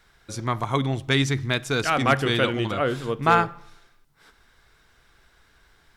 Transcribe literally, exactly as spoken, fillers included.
Zeg maar, we houden ons bezig met uh, spirituele onderwerpen. Ja, maakt ook verder niet uit. Wat, maar... Uh...